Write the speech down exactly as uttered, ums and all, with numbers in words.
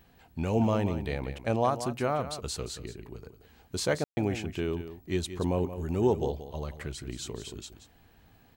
No mining damage, and lots of jobs associated with it. The second thing we should do is promote renewable electricity sources.